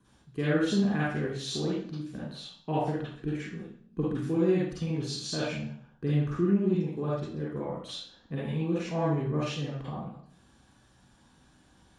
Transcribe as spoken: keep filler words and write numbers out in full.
Garrison, after a slight defense, offered to capitulate, but before they obtained a cessation, they imprudently neglected their guards, and the English army rushed in upon them.